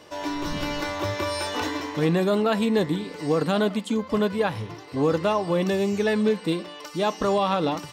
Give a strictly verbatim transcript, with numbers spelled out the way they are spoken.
वैनगंगा ही नदी वर्धा नदीची उपनदी आहे। वर्धा वैनगंगेला मिळते। या प्रवाहाला